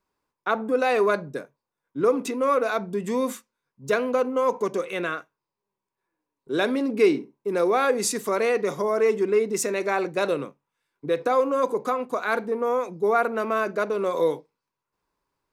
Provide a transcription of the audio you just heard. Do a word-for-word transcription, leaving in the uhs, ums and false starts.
Abdoulaye Wade lomtinoɗo Abdou Diouf janganno koto ena Lamine Gueye ina wawi siforede hoorejo leydi Sénégal gadono nde tawno ko kanko ardino gouvernement gadono o